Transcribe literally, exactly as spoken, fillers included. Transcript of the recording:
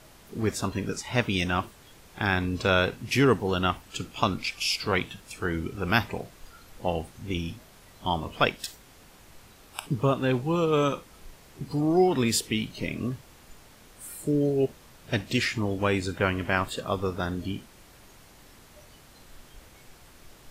with something that's heavy enough and uh, durable enough to punch straight through the metal of the armor plate. But there were, broadly speaking, four additional ways of going about it other than the